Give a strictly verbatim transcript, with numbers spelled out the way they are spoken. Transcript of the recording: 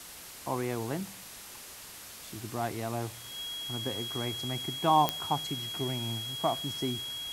Aureolin, which is the bright yellow, and a bit of grey to make a dark cottage green. You quite often see